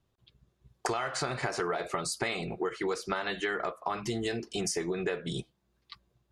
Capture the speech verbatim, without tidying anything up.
Clarkson has arrived from Spain, where he was manager of Ontinyent in Segunda B.